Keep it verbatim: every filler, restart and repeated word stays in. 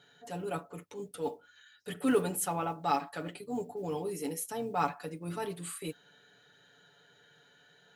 Allora a quel punto per quello pensavo alla barca, perché comunque uno così se ne sta in barca, ti puoi fare i tuffe